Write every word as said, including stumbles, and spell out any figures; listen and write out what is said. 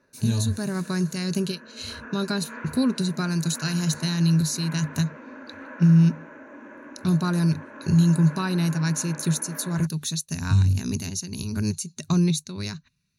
Ihan superhyvä pointti ja jotenkin mä oon kans kuullut tosi paljon tosta aiheesta ja niinku siitä, että mm, on paljon niinku paineita vaikka siitä, just siitä suorituksesta ja, mm. ja miten se niinku nyt sitten onnistuu ja